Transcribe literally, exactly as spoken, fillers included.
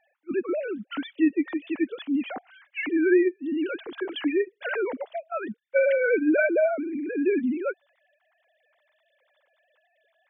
Je voudrais pas tout ce qui est excessif et tout ce qui est ça. Je suis désolé, l'immigration c'est un sujet très important. Euh, là, là, l'immigration.